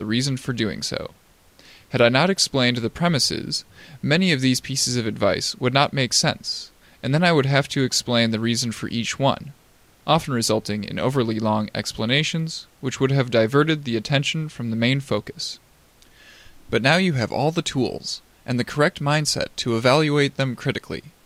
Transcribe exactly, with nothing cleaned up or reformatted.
the reason for doing so. Had I not explained the premises, many of these pieces of advice would not make sense, and then I would have to explain the reason for each one, often resulting in overly long explanations, which would have diverted the attention from the main focus. But now you have all the tools, and the correct mindset to evaluate them critically,